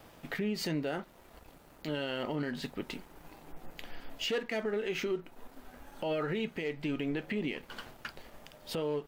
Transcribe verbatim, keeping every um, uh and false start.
decrease in the uh, owner's equity. Share capital issued or repaid during the period. So